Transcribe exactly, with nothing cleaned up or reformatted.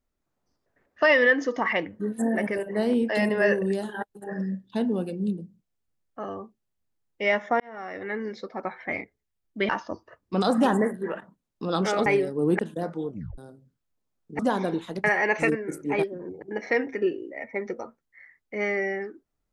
فيا يونان صوتها حلو، يا لكن يعني ما... ليته يا عالم، حلوة جميلة. اه، هي فيا يونان صوتها تحفة يعني، بيعصب. ما انا قصدي على الناس دي بقى، ما انا مش اه قصدي ايوه، وويت الراب وال- قصدي على الحاجات انا انا زي الناس فاهم، دي بقى. ايوه انا فهمت ال... فهمت قصدك.